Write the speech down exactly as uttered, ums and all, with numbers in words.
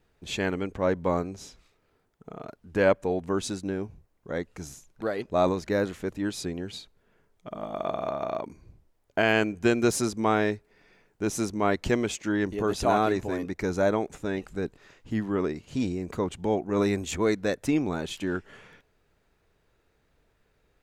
Shanneman, probably Buns. Uh, depth, old versus new, right? Because right. a lot of those guys are fifth-year seniors. Um, and then this is my this is my chemistry and yeah, personality thing because I don't think that he really, he and Coach Bolt really enjoyed that team last year.